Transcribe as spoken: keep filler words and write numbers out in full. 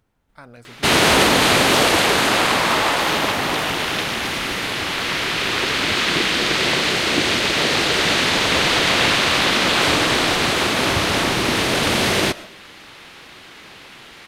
อ่านหนังสือ